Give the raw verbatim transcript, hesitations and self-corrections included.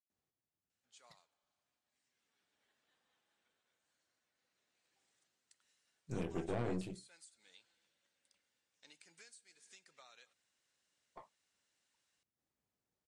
job. Na verdade, made sense to me, and he convinced me to think about it.